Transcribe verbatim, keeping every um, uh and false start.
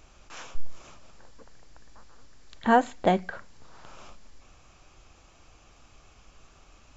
aztec